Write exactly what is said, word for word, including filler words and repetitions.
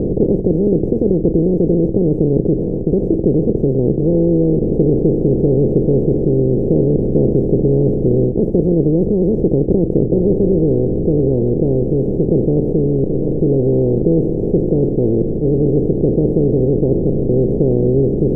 Czy oskarżony przyszedł po pieniądze do mieszkania seniorki? Do wszystkiego się przyznał. Żałuję przede wszystkim, chciałbym się prosić i chciałbym spłacić te pieniążki. Oskarżony wyjaśniał, że szukał pracy. Ogłoszenie było w telegramie, tak, że szukam pracy i za chwilę było dość szybka odpowiedź. Że będzie szybka praca i dobrze płatna.